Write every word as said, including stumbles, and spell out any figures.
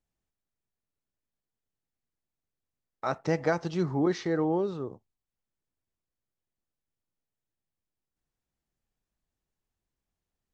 Até gato de rua cheiroso.